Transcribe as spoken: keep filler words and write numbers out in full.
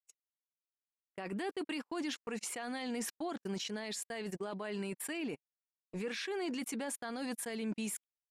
Когда ты приходишь в профессиональный спорт и начинаешь ставить глобальные цели, вершиной для тебя становится Олимпийские